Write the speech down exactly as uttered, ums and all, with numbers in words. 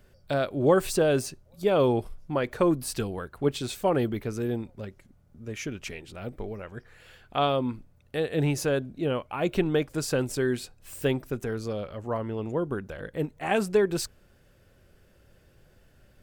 Uh, Worf says, yo, my codes still work, which is funny because they didn't, like, they should have changed that, but whatever. Um, and, and he said, you know, I can make the sensors think that there's a, a Romulan warbird there. And as they're dis-